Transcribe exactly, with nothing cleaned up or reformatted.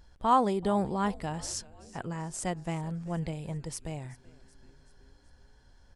"Polly don't like us," at last said Van one day in despair.